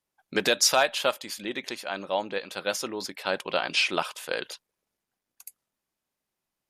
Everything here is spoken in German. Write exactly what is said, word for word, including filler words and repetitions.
Mit der Zeit schafft dies lediglich einen Raum der Interesselosigkeit oder ein Schlachtfeld.